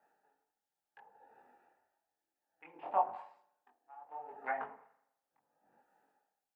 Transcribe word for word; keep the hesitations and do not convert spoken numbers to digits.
Beanstalks, marble, grand.